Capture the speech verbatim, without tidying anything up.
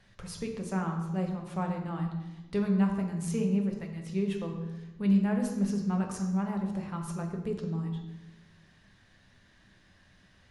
Prospector's Arms, late on Friday night, doing nothing and seeing everything as usual, when he noticed Missus Mullockson run out of the house like a bedlamite.